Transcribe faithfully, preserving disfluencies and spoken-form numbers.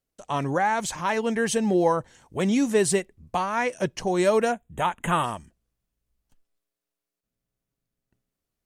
on R A Vs, Highlanders, and more when you visit buy a toyota dot com.